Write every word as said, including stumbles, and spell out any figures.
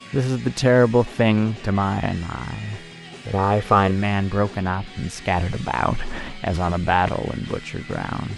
This is the terrible thing to my and my, that I find man broken up and scattered about, as on a battle and butcher ground.